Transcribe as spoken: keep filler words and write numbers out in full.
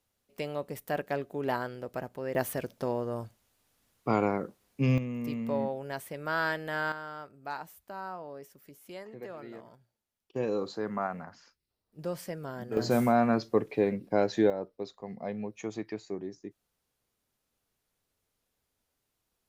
tengo que estar calculando para poder hacer todo? Para... mm, Tipo, ¿una semana basta o es suficiente o creería no? que dos semanas. Dos Dos semanas. semanas porque en cada ciudad pues como hay muchos sitios turísticos.